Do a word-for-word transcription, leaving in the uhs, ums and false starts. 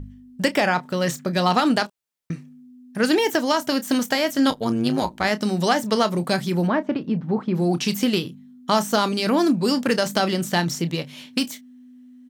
докарабкалась по головам до... Разумеется, властвовать самостоятельно он не мог, поэтому власть была в руках его матери и двух его учителей. А сам Нерон был предоставлен сам себе, ведь